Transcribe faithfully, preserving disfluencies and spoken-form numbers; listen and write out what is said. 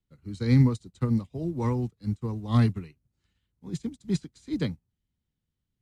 whose aim was to turn the whole world into a library. Well, he seems to be succeeding.